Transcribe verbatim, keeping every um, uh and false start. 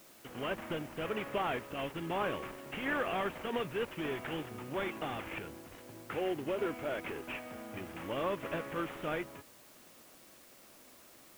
Less than seventy-five thousand miles. Here are some of this vehicle's great options. Cold weather package. Is love at first sight